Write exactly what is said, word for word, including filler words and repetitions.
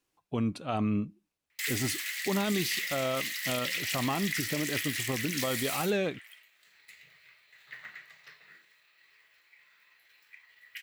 Und ähm, es ist unheimlich äh, äh, charmant, sich damit erstmal zu verbinden, weil wir alle